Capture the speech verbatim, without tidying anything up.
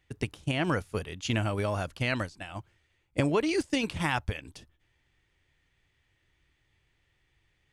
at the camera footage. You know how we all have cameras now. And what do you think happened?